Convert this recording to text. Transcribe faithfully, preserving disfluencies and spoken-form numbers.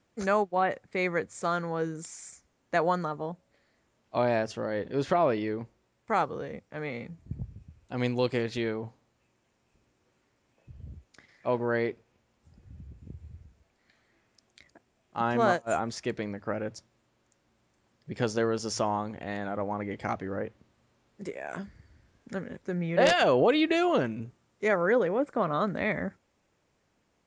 know what favorite son was that one level. Oh yeah, that's right. It was probably you. Probably. I mean. I mean, look at you. Oh great. I'm uh, I'm skipping the credits because there was a song and I don't want to get copyright. Yeah. I'm gonna have to mute it. Ew, what are you doing? Yeah, really, what's going on there?